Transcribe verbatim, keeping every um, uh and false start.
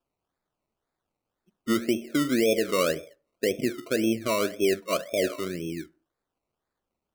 You should see the other boy, specifically how they baptized in you.